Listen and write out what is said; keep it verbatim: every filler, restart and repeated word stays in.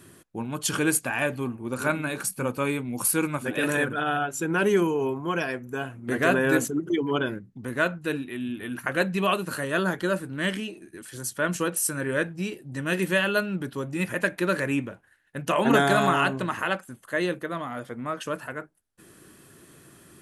والماتش خلص تعادل ودخلنا اكسترا تايم وخسرنا في ده كان الاخر. هيبقى سيناريو مرعب، ده ده كان هيبقى بجد سيناريو مرعب. بجد ال ال الحاجات دي بقعد اتخيلها كده في دماغي، في فاهم شويه السيناريوهات دي دماغي فعلا بتوديني في حتت كده غريبه. انت عمرك كده ما قعدت انا مع حالك تتخيل كده مع في دماغك شويه حاجات؟